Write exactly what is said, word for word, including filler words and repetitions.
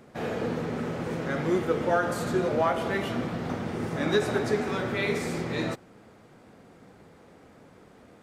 and move the parts to the wash station. In this particular case, it's